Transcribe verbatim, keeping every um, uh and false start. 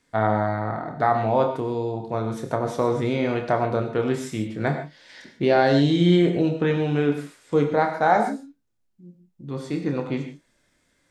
a, da moto quando você tava sozinho e tava andando pelo sítio, né? E aí um primo meu foi pra casa do sítio, ele não quis.